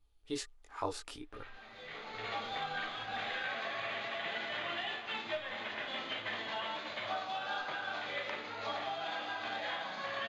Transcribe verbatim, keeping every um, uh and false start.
He's housekeeper.